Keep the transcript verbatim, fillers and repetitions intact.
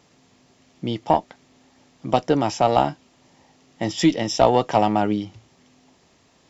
Mee Pok, Butter Masala and Sweet and Sour Calamari